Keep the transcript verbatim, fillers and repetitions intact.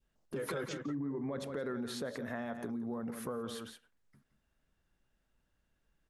Defensively, we were much better in the second half than we were in the first.